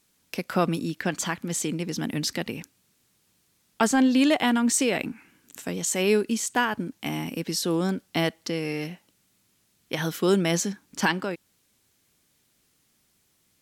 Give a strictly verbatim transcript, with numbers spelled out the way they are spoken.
kan komme i kontakt med Cindy, hvis man ønsker det. Og så en lille annoncering, for jeg sagde jo i starten af episoden, at øh, jeg havde fået en masse tanker.